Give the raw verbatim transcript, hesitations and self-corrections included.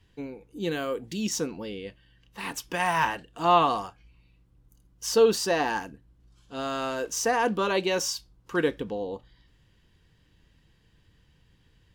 you know, decently. That's bad. Ah, so sad. Uh, sad, but I guess predictable.